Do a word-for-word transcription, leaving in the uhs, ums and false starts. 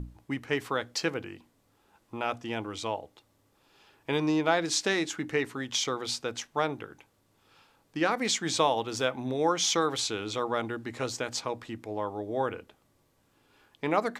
We pay for activity, not the end result. And in the United States, we pay for each service that's rendered. The obvious result is that more services are rendered because that's how people are rewarded. In other